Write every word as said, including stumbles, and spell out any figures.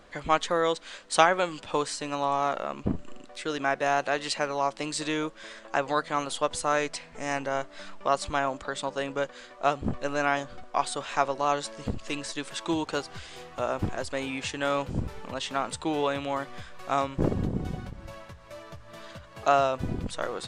my tutorials. Sorry I haven't been posting a lot. Um, it's really my bad. I just had a lot of things to do. I've been working on this website, and uh, well, that's my own personal thing. But um, and then I also have a lot of th things to do for school, because uh, as many of you should know, unless you're not in school anymore. Um, uh, sorry, what was